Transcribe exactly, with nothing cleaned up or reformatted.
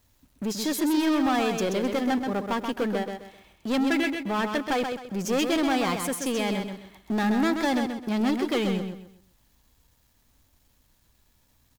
വിശ്വസനീയവുമായ ജലവിതരണം ഉറപ്പാക്കിക്കൊണ്ട് embedded water pipe വിജയകരമായി access ചെയ്യാനും നന്നാക്കാനും ഞങ്ങൾക്ക് കഴിഞ്ഞു.